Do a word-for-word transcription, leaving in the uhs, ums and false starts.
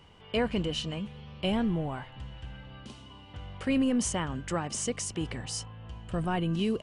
air conditioning, and more. Premium sound drives six speakers, providing you